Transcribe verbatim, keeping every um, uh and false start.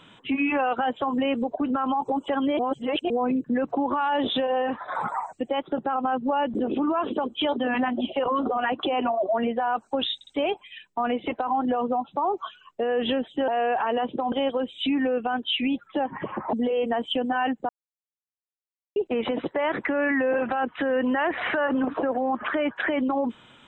pu euh, rassembler beaucoup de mamans concernées qui ont eu le courage, euh, peut-être par ma voix, de vouloir sortir de l'indifférence dans laquelle on, on les a projetées en les séparant de leurs enfants. Euh, je serai euh, à l'Assemblée reçue le vingt-huit, l'Assemblée nationale. Et j'espère que le vingt-neuf, nous serons très très nombreux